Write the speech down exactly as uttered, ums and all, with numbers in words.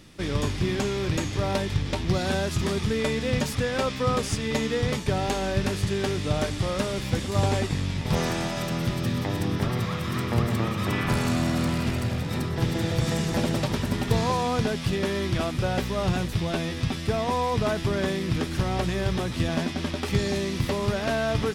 Your beauty bright, westward leading, still proceeding, guide us to thy perfect light. Born a king on Bethlehem's plain, gold I bring to crown him again, King forever.